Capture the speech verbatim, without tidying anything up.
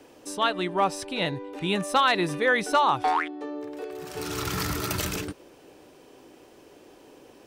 Slightly rough skin, the inside is very soft.